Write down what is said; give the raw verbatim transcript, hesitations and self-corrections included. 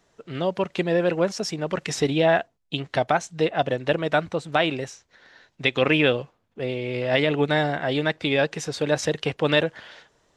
No porque me dé vergüenza, sino porque sería incapaz de aprenderme tantos bailes de corrido. Eh, hay alguna, hay una actividad que se suele hacer que es poner